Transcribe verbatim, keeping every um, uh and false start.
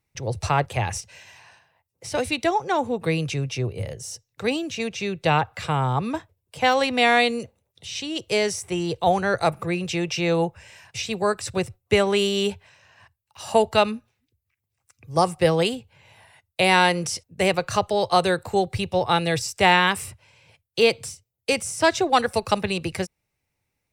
podcast. So if you don't know who Green Juju is, green juju dot com, Kelly Marin, she is the owner of Green Juju. She works with Billy Holcomb. Love Billy. And they have a couple other cool people on their staff. It, it's such a wonderful company because